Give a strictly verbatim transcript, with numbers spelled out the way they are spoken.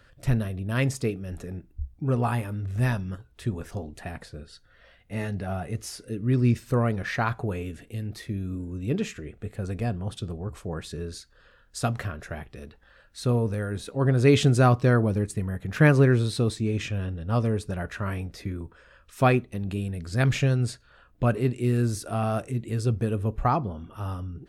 ten ninety-nine statement and rely on them to withhold taxes. And uh, it's really throwing a shockwave into the industry because, again, most of the workforce is subcontracted. So there's organizations out there, whether it's the American Translators Association and others, that are trying to fight and gain exemptions. But it is uh, it is a bit of a problem. Um,